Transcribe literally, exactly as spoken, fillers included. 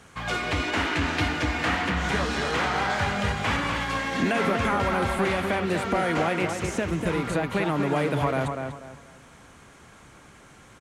Nova Power one oh three F M, this Barry White. It's seven thirty exactly, and on the way, the Hot House.